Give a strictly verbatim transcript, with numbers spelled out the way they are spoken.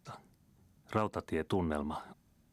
Rautatietunnelma